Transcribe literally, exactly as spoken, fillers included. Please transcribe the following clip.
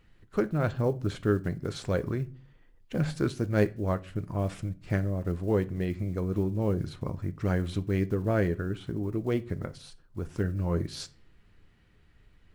could not help disturbing this slightly, just as the night watchman often cannot avoid making a little noise while he drives away the rioters who would awaken us with their noise.